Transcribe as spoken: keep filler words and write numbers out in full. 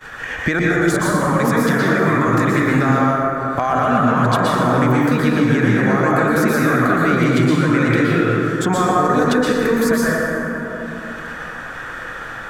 பிறந்த விசுவாசம் சென்னையில் வந்திருக்கின்றார். ஆனால் மார்ச் மாதம் முடிவுக்கு இன்னும் இரண்டு வாரங்கள் சில நாட்கள் எஞ்சியுள்ள நிலையில் சுமார் ஒரு லட்சத்திற்கும்